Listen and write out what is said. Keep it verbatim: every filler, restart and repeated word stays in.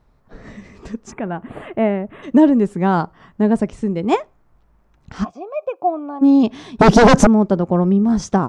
どっちかな、えー、なるんですが、長崎住んでね、初めてこんなに雪が積もったところ見ました。